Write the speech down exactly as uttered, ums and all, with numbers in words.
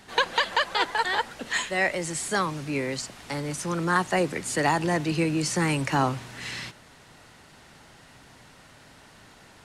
There is a song of yours, and it's one of my favorites that I'd love to hear you sing called